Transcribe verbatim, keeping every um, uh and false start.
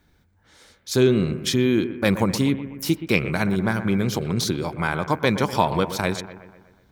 ซึ่งชื่อเป็นคนที่ที่เก่งด้านนี้มากมีหนังส่งหนังสือออกมาแล้วก็เป็นเจ้าของเว็บไซต์